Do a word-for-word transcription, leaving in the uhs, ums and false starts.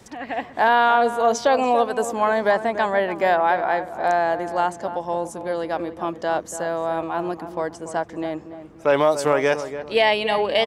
Uh, I, was, I was struggling a little bit this morning, but I think I'm ready to go. I, I've uh, these last couple holes have really got me pumped up, so um, I'm looking forward to this afternoon. Same answer, I guess. Yeah, you know, it